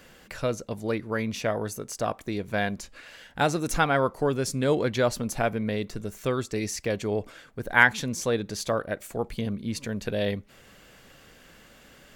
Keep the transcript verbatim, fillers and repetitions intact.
because of late rain showers that stopped the event. As of the time I record this, no adjustments have been made to the Thursday schedule, with action slated to start at four p.m. Eastern today.